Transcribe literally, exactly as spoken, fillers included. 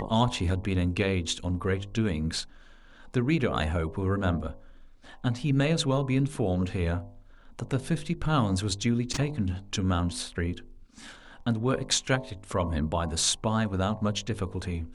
but Archie had been engaged on great doings. The reader, I hope, will remember, and he may as well be informed here, that the fifty pounds was duly taken to Mount Street, and were extracted from him by the spy without much difficulty,